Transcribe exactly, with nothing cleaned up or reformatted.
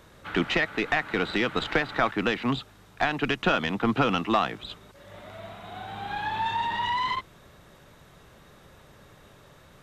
to check the accuracy of the stress calculations and to determine component lives.